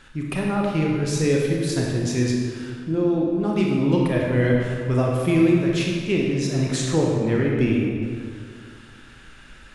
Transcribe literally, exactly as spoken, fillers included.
You cannot hear her say a few sentences, no, not even look at her, without feeling that she is an extraordinary being.